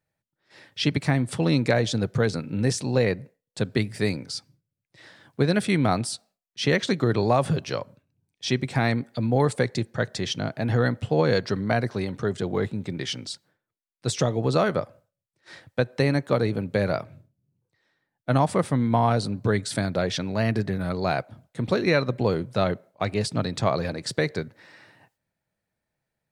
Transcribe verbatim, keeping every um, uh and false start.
She became fully engaged in the present, and this led to big things. Within a few months, she actually grew to love her job. She became a more effective practitioner, and her employer dramatically improved her working conditions. The struggle was over. But then it got even better. An offer from Myers and Briggs Foundation landed in her lap, completely out of the blue, though I guess not entirely unexpected.